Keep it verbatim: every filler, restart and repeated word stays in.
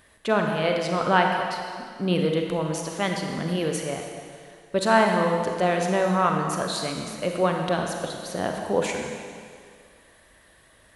John here does not like it, neither did poor Mister Fenton when he was here. But I hold that there is no harm in such things, if one does but observe caution.